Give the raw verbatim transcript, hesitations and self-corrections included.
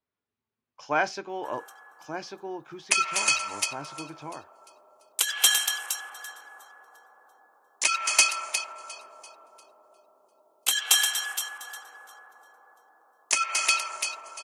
classical, uh, classical acoustic guitar or a classical guitar.